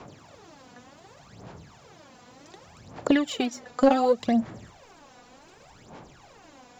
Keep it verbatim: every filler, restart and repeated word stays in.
Включить караоке.